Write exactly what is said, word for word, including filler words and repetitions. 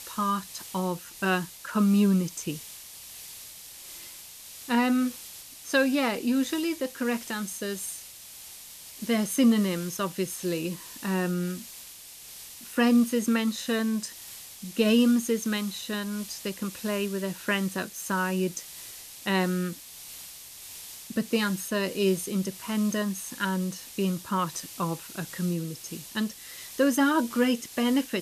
part of a community. Um, so yeah, usually the correct answers, they're synonyms, obviously. Um, friends is mentioned, games is mentioned, they can play with their friends outside. Um, but the answer is independence and being part of a community. And those are great benefits